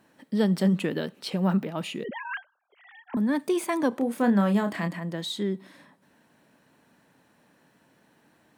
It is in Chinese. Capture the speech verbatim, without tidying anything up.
认真觉得千万不要学。那第三个部分呢，要谈谈的是